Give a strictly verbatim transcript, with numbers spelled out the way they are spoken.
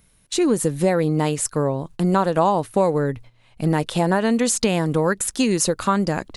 She was a very nice girl and not at all forward, and I cannot understand or excuse her conduct.